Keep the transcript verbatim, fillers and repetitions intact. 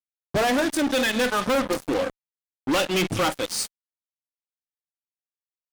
But I heard something I never heard before. Let me preface.